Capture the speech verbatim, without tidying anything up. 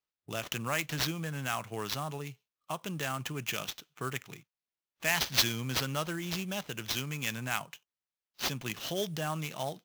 left and right to zoom in and out horizontally, up and down to adjust vertically. Fast zoom is another easy method of zooming in and out. Simply hold down the Alt